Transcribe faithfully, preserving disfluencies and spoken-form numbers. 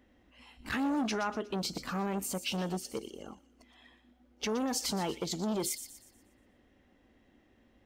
Kindly drop it into the comments section of this video. Join us tonight as we discuss